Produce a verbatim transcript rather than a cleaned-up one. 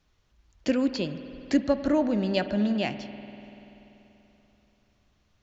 трутень ты попробуй меня поменять